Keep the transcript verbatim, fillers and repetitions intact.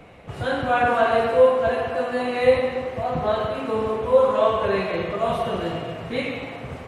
सन point वाले को correct कर देंगे और बाकी दोनों को ड्रॉप करेंगे, क्रॉस कर देंगे। ठीक,